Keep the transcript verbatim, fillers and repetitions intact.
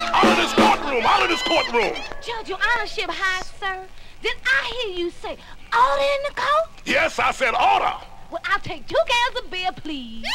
Out of this courtroom! Out of this courtroom! Judge, your honorship high, sir. Did I hear you say order in the court? Yes, I said order. Well, I'll take two cans of beer, please.